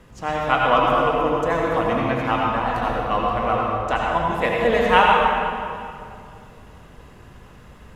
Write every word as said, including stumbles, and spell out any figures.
ใช่ครับแต่ว่าพี่รบกวนแจ้งไว้ก่อนนิดนึงนะครับได้ครับเดี๋ยวเราเราจัดห้องพิเศษให้เลยครับ